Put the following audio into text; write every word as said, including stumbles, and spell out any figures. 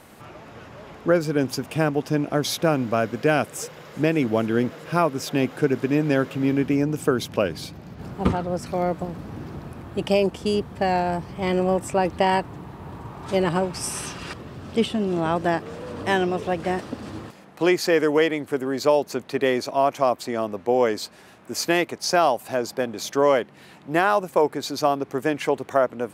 Residents of Campbellton are stunned by the deaths, many wondering how the snake could have been in their community in the first place. I thought it was horrible. You can't keep uh, animals like that in a house. They shouldn't allow that, animals like that. Police say they're waiting for the results of today's autopsy on the boys. The snake itself has been destroyed. Now the focus is on the Provincial Department of